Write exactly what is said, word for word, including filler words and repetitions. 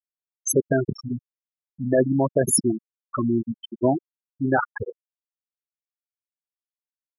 C'est inclut une alimentation, comme on dit souvent, une artère.